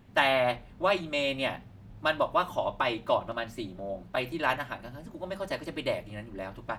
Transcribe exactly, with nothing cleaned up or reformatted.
แต่ว่าอีเมย์เนี่ยมันบอกว่าขอไปก่อนประมาณสี่โมงไปที่ร้านอาหารครั้งๆซึ่งกูก็ไม่เข้าใจก็จะไปแดกอย่างนั้นอยู่แล้วถูกปะ